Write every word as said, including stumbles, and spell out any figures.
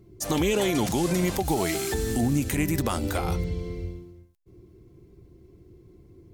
Namero in ugodnimi pogoji. Unicredit banka.